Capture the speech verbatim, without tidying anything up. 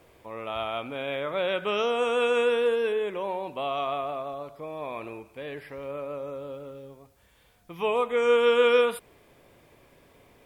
La mer est belle en bas quand nous pêcheurs voguent